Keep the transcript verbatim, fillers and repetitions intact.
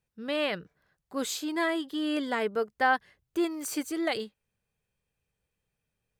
ꯃꯦꯝ, ꯀꯨꯁꯤꯅ ꯑꯩꯒꯤ ꯂꯥꯏꯕꯛꯇ ꯇꯤꯟ ꯁꯤꯠꯆꯤꯜꯂꯛꯏ꯫